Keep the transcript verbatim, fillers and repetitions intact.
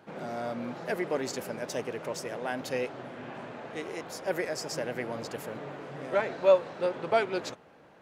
Um, everybody's different. They'll take it across the Atlantic. It, it's every, as I said, everyone's different. Yeah. Right. Well, the, the boat looks